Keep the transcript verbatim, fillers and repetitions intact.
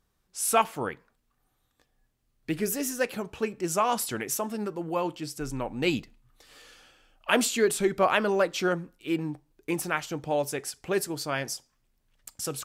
suffering. Because this is a complete disaster, and it's something that the world just does not need. I'm Stuart Hooper. I'm a lecturer in international politics, political science. Subscribe